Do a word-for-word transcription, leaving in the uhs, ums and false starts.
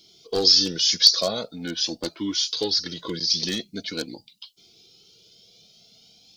enzymes substrats ne sont pas tous transglycosylés naturellement.